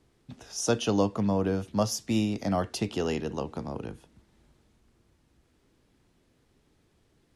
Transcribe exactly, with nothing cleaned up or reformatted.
Such a locomotive must be an articulated locomotive.